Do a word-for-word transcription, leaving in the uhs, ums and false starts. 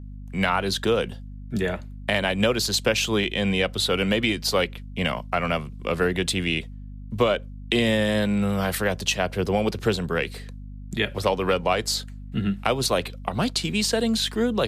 not as good. Yeah. And I noticed, especially in the episode, and maybe it's like, you know, I don't have a very good T V, but in, I forgot the chapter, the one with the prison break. Yeah. With all the red lights. Mm-hmm. I was like, are my T V settings screwed? Like,